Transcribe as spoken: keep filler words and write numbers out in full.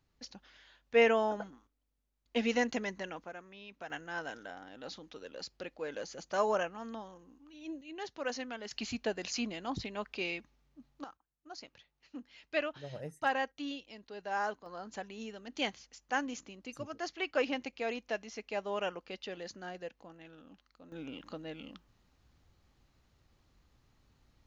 esto. Pero evidentemente no, para mí, para nada la- el asunto de las precuelas hasta ahora, ¿no? No, y, y no es por hacerme a la exquisita del cine, ¿no? Sino que, no, no siempre. Pero No, es, para ti, en tu edad, cuando han salido, ¿me entiendes? Es tan distinto. Y sí, como te explico, hay gente que ahorita dice que adora lo que ha hecho el Snyder con el, con el, con el,